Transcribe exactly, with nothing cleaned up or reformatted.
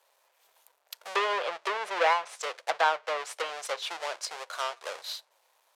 being enthusiastic about those things that you want to accomplish.